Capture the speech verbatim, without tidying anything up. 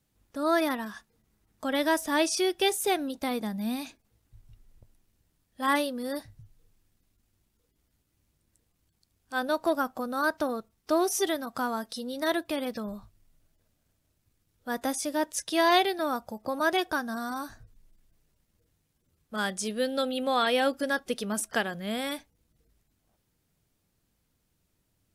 どうやらこれが最終決戦みたいだね。ライム、あの子がこの後どうするのかは気になるけれど、私が付き合えるのはここまでかな。まあ自分の身も危うくなってきますからね。